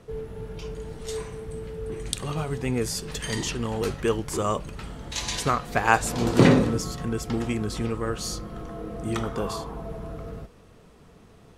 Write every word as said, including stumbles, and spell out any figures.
I love how everything is intentional. It builds up. It's not fast moving in this in this movie, in this universe. Even with this.